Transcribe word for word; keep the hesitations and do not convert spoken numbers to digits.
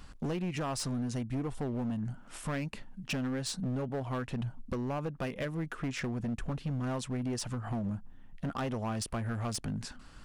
Lady Jocelyn is a beautiful woman, frank, generous, noble-hearted, beloved by every creature within twenty miles radius of her home, and idolized by her husband.